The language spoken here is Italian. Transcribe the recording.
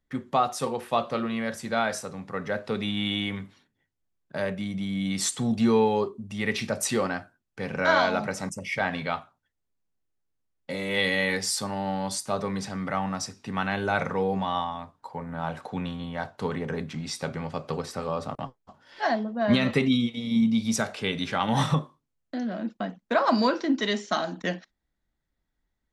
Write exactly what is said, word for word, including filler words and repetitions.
più pazzo che ho fatto all'università è stato un progetto di, eh, di- di studio di recitazione per eh, la Ah, presenza scenica. E sono stato, mi sembra, una settimanella a Roma con alcuni attori e registi. Abbiamo fatto questa cosa, ma bello, bello. niente di, di- di chissà che, diciamo. Eh no, infatti. Però molto interessante.